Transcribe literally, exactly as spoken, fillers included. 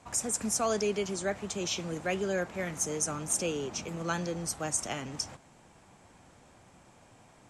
Fox has consolidated his reputation with regular appearances on stage in London's West End.